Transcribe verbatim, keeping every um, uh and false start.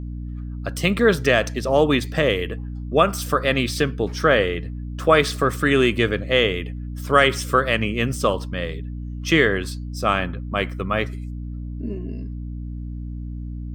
A tinker's debt is always paid, once for any simple trade, twice for freely given aid, thrice for any insult made. Cheers, signed Mike the Mighty.